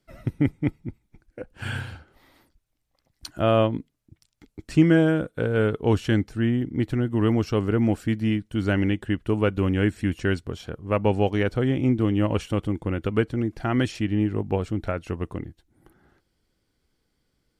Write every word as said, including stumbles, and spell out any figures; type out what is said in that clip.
تیم اوشن تری میتونه گروه مشاوره مفیدی تو زمینه کریپتو و دنیای فیوچرز باشه و با واقعیت‌های این دنیا آشناتون کنه تا بتونید طعم شیرینی رو باهاشون تجربه کنید.